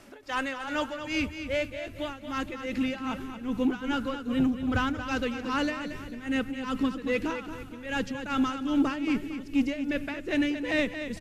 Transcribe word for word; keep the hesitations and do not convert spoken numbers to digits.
चाहने वालों को भी एक एक को आजमा के देख लिया। हुक्मरानों को इन हुक्मरानों का तो ये हाल है कि मैंने अपनी आंखों से देखा कि मेरा छोटा मासूम भाई, इसकी जेब में पैसे नहीं थे,